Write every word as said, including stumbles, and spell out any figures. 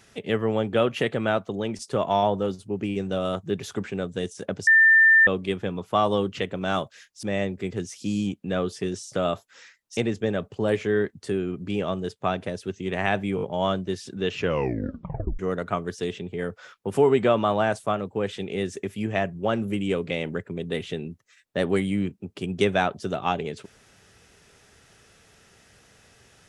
Everyone go check him out. The links to all those will be in the, the description of this episode. Go give him a follow, check him out, man, because he knows his stuff. It has been a pleasure to be on this podcast with you, to have you on this, this show. Enjoyed our conversation here. Before we go, my last final question is, if you had one video game recommendation that where you can give out to the audience.